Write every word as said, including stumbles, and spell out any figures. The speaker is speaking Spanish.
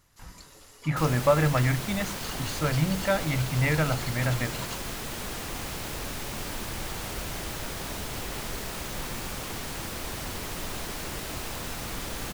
Hijo de padres mallorquines, cursó en Inca y en Ginebra las primeras letras.